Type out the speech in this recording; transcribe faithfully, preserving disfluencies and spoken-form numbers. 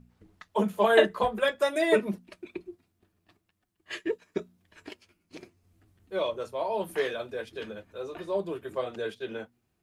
Und Pfeil komplett daneben. Ja, das war auch ein Fail an der Stelle. Also du bist auch durchgefallen an der Stelle.